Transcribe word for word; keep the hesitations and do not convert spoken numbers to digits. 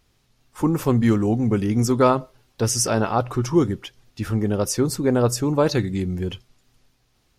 Funde von Biologen belegen sogar, dass es eine Art Kultur gibt, die von Generation zu Generation weitergegeben wird.